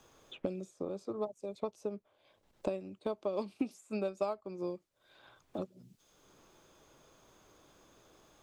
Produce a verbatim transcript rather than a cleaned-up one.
Wenn das so ist, du hast ja trotzdem deinen Körper und bist in deinem Sarg und so. Also